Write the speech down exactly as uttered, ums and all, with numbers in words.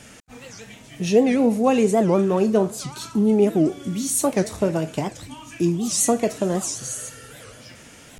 Je mets aux voix les amendements identiques numéros huit cent quatre-vingt-quatre et huit cent quatre-vingt-six.